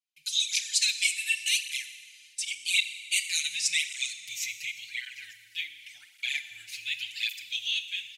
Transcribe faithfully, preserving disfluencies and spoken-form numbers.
Enclosures have made it a nightmare to get in and out of his neighborhood. You see people here, they park backwards so they don't have to go up and